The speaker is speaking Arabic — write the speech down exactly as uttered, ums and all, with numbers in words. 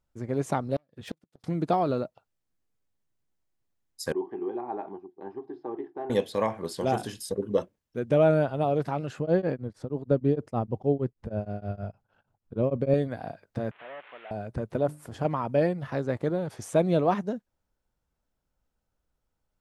اذا كان لسه عاملاه، شفت التصميم بتاعه ولا لا؟ صاروخ الولعة لا، ما شفت، انا شفتش صواريخ تانية بصراحة، بس ما لا، شفتش الصاروخ ده. ده, ده بقى انا أنا قريت عنه شويه ان الصاروخ ده بيطلع بقوه، آه، اللي هو باين آه، تلات آلاف ولا تلات آلاف شمعه، باين حاجه زي كده في الثانيه الواحده.